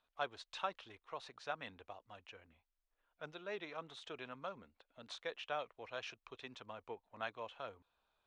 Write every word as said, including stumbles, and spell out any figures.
I was tightly cross-examined about my journey, and the lady understood in a moment and sketched out what I should put into my book when I got home.